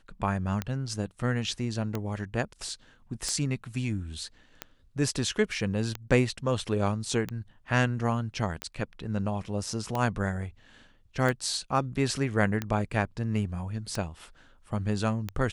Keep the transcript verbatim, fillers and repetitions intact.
by mountains that furnish these underwater depths with scenic views. This description is based mostly on certain hand-drawn charts kept in the Nautilus's library, charts obviously rendered by Captain Nemo himself from his own personal